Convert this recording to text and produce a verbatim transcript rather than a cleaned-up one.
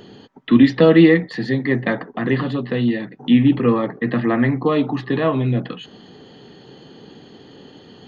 Turista horiek zezenketak, harri-jasotzaileak, idi-probak eta flamenkoa ikustera omen datoz.